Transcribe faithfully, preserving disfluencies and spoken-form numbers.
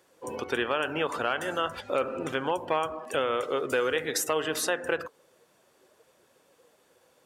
Potrjevala ni ohranjena, vemo pa, da je orehek stal že vsaj pred